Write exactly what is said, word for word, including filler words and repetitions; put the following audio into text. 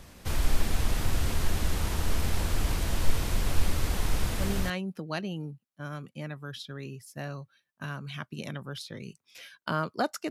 twenty-ninth wedding um, anniversary. So um, happy anniversary. Uh, let's get